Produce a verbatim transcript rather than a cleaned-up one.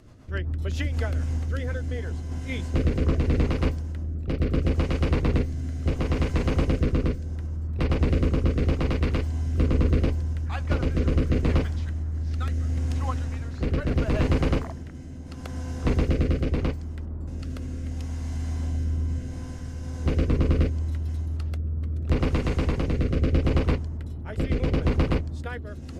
Three. Machine gunner, three hundred meters, east. I've got a visual. Infantry. Sniper, two hundred meters, right up ahead. I see movement. Sniper,